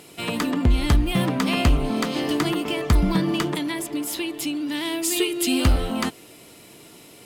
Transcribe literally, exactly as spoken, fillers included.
Sweetie Mary, sweetie.